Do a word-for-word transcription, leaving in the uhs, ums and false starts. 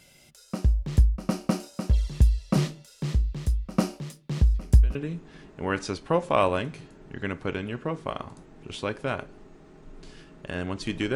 Infinity, and where it says profile link, you're going to put in your profile, just like that. And once you do that,